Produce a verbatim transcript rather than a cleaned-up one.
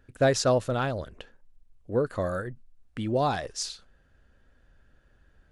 Make thyself an island. Work hard, be wise.